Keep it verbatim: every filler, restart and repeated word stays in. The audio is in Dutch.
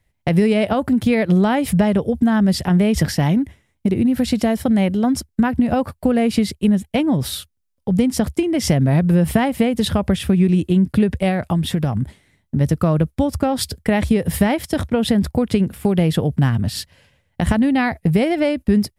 En wil jij ook een keer live bij de opnames aanwezig zijn? De Universiteit van Nederland maakt nu ook colleges in het Engels. Op dinsdag tien december hebben we vijf wetenschappers voor jullie in Club Air Amsterdam. En met de code podcast krijg je vijftig procent korting voor deze opnames. En ga nu naar w w w punt